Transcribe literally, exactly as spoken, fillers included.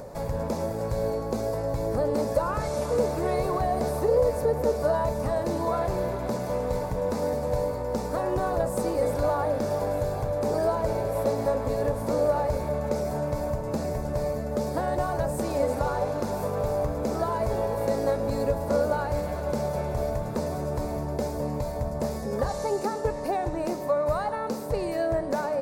And the dark and the grey where it fits with the black and white, and all I see is life, life and a beautiful life. And all I see is life, life and a beautiful life. Nothing can prepare me for what I'm feeling like.